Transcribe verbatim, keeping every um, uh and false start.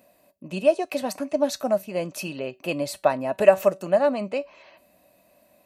Diría yo que es bastante más conocida en Chile que en España, pero afortunadamente